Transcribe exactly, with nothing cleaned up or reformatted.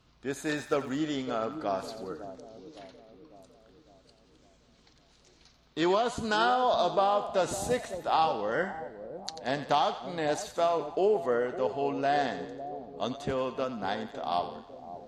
This is the reading of God's Word. It was now about the sixth hour, and darkness fell over the whole land until the ninth hour.